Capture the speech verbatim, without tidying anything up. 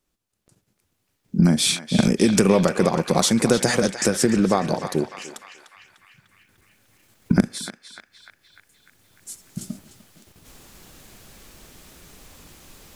ماشي، يعني ادي الرابع كده على طول عشان كده تحرق الترتيب اللي بعده على طول. ماشي.